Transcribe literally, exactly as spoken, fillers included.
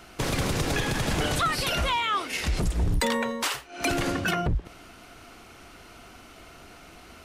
Target down!